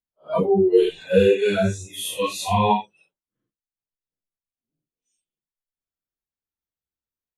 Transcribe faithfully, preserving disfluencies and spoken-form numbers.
أول حاجة عايزين سؤال صعب.